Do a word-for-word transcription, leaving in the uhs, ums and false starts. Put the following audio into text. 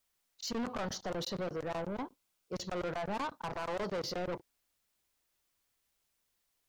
Si no consta la seva durada, es valorarà a raó de zero.